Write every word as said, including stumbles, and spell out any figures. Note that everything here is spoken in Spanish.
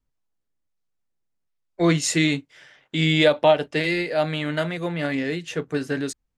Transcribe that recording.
Uy, sí. Y aparte, a mí un amigo me había dicho, pues de los